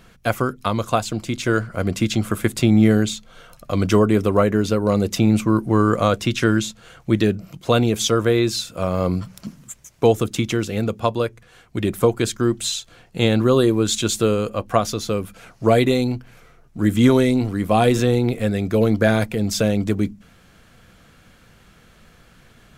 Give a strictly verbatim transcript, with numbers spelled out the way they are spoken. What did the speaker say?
effort. I'm a classroom teacher. I've been teaching for fifteen years. A majority of the writers that were on the teams were, were uh, teachers. We did plenty of surveys, um, both of teachers and the public. We did focus groups, and really it was just a, a process of writing, reviewing, revising, and then going back and saying, did we